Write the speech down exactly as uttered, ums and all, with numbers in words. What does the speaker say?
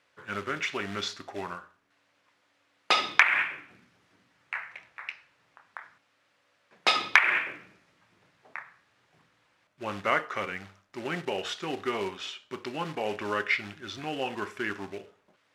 and eventually missed the corner. When back cutting, the wing ball still goes, but the one ball direction is no longer favorable.